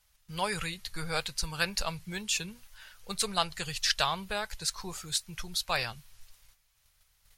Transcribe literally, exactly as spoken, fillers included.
Neuried gehörte zum Rentamt München und zum Landgericht Starnberg des Kurfürstentums Bayern.